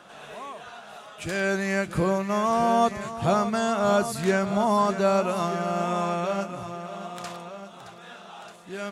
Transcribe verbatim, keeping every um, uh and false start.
گریه کناد همه از یه مادرن،